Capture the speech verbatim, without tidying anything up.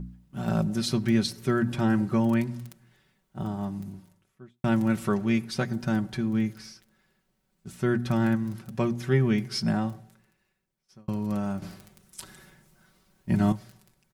Uh, this will be his third time going. Um, first time went for a week, second time two weeks, the third time about three weeks now. So, uh, you know,